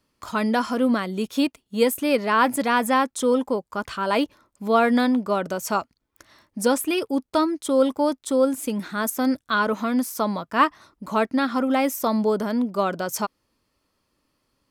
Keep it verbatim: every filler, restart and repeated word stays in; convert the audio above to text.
खण्डहरूमा लिखित, यसले राजराजा चोलको कथालाई वर्णन गर्दछ, जसले उत्तम चोलको चोल सिंहासन आरोहणसम्मका घटनाहरूलाई सम्बोधन गर्दछ।